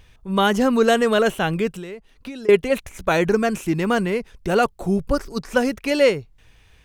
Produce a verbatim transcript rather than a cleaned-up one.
माझ्या मुलाने मला सांगितले की लेटेस्ट स्पायडरमॅन सिनेमाने त्याला खूपच उत्साहित केले.